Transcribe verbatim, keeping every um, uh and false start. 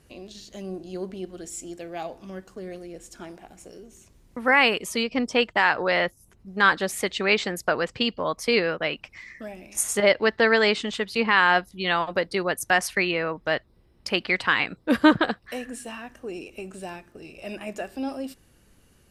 and you'll be able to see the route more clearly as time passes. Right. So you can take that with not just situations, but with people too. Like, right. Sit with the relationships you have, you know, but do what's best for you, but take your time. Exactly, exactly. And I definitely